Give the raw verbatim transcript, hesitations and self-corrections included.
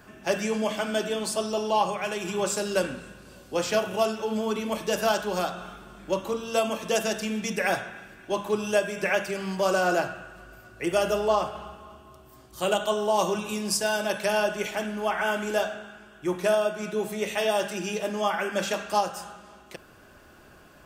هدي محمد صلى الله عليه وسلم، وشر الأمور محدثاتها، وكل محدثة بدعة، وكل بدعة ضلالة. عباد الله، خلق الله الإنسان كادحا وعاملا يكابد في حياته أنواع المشقات،